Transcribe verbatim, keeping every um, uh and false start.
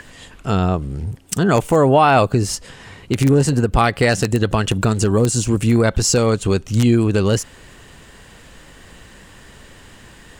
um, I don't know, for a while, because if you listen to the podcast, I did a bunch of Guns N' Roses review episodes with you, the list.